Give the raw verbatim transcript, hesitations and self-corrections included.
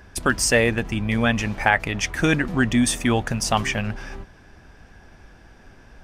Experts say that the new engine package could reduce fuel consumption